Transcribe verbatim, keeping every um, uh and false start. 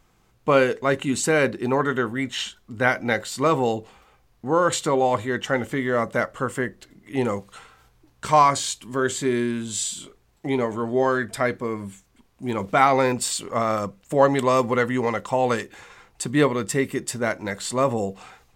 But like you said, in order to reach that next level, we're still all here trying to figure out that perfect, you know, cost versus, you know, reward type of, you know, balance, uh, formula, whatever you want to call it, to be able to take it to that next level.